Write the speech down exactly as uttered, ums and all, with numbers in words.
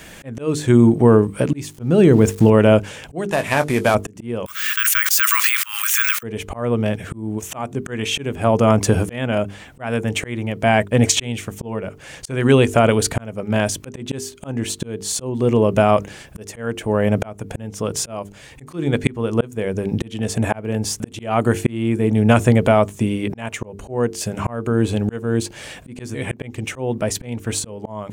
And those who were at least familiar with Florida weren't that happy about the deal. In fact, several people within the British Parliament who thought the British should have held on to Havana rather than trading it back in exchange for Florida. So they really thought it was kind of a mess, but they just understood so little about the territory and about the peninsula itself, including the people that lived there, the indigenous inhabitants, the geography. They knew nothing about the natural ports and harbors and rivers because they had been controlled by Spain for so long.